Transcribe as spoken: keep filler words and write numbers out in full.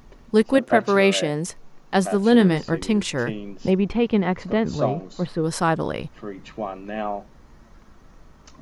Liquid preparations, as the liniment or tincture, may be taken accidentally or suicidally. For each one. Now,